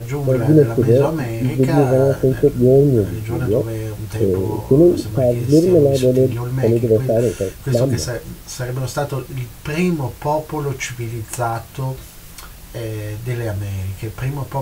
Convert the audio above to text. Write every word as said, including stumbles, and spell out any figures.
giungla della Mesoamerica, religione dove un tempo sembra che siano vissuti gli Olmechi, penso che sa sarebbero stato il primo popolo civilizzato eh, delle Americhe, il primo popolo